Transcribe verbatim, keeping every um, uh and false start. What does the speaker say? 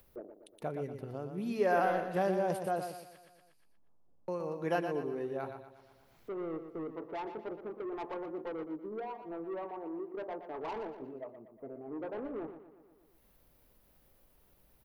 Está bien, todavía ya, ya estás oh, gran urbe ya. Sí, sí, porque antes, por ejemplo, yo me acuerdo que por el día nos íbamos en micro a Talcahuano, y mira, pero no iba también.